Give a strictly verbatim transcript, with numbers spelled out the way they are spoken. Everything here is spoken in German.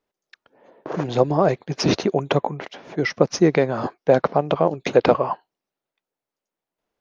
Im Sommer eignet sich die Unterkunft für Spaziergänger, Bergwanderer und Kletterer.